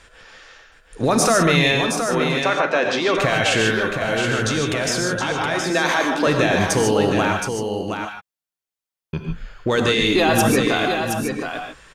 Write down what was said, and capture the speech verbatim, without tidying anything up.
One Star Man, One Star Man. We talk about that geocacher, geocacher or geoguesser. I, I hadn't played that until lap, until lap, where they, yeah, that's where they, yeah, that's